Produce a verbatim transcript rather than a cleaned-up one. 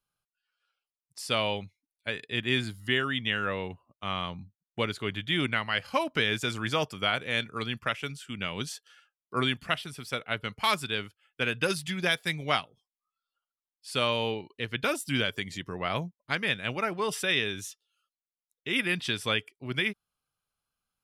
So it is very narrow um, what it's going to do. Now, my hope is, as a result of that, and early impressions, who knows, early impressions have said I've been positive that it does do that thing well. So if it does do that thing super well, I'm in. And what I will say is eight inches, like when they